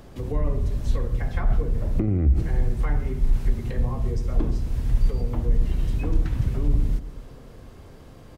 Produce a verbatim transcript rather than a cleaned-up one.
the world to sort of catch up with it. Mm. And finally, it became obvious that was the only way to do, to do